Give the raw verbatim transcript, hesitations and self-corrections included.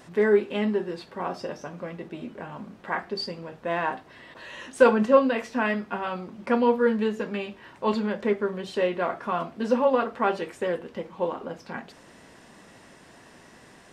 very end of this process, I'm going to be um, practicing with that. So until next time, um, come over and visit me, ultimate paper mache dot com. There's a whole lot of projects there that take a whole lot less time.